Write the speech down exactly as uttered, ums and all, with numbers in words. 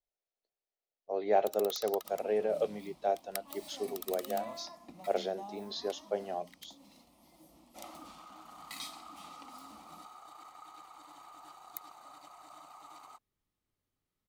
Al llarg de la seua carrera ha militat en equips uruguaians, argentins i espanyols.